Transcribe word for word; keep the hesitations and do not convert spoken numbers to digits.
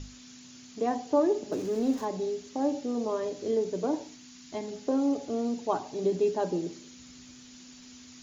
There are stories about Yuni Hadi, Choy Su Moi Elizabeth, and Png Eng Huat in the database.